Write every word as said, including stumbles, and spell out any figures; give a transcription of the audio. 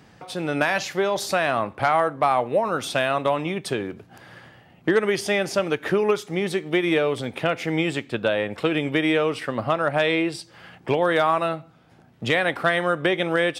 Watching the Nashville Sound, powered by Warner Sound on YouTube. You're going to be seeing some of the coolest music videos in country music today, including videos from Hunter Hayes, Gloriana, Jana Kramer, Big and Rich,